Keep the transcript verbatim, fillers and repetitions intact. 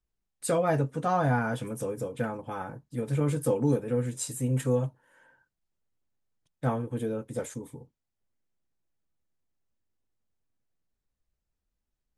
郊外的步道呀，什么走一走，这样的话，有的时候是走路，有的时候是骑自行车，然后就会觉得比较舒服。